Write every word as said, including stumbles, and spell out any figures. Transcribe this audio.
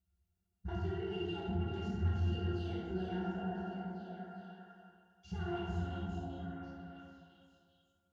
它是绿叶，但是它是有叶子的颜色。上海七零七。